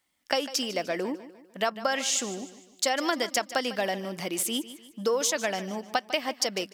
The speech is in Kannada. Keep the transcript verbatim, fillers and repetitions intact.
ಕೈಚೀಲಗಳು, ರಬ್ಬರ್ ಶೂ, ಚರ್ಮದ ಚಪ್ಪಲಿಗಳನ್ನು ಧರಿಸಿ ದೋಷಗಳನ್ನು ಪತ್ತೆ ಹಚ್ಚಬೇಕು.